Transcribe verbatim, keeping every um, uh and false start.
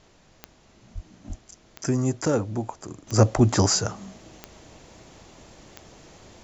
ты не так буквы запустился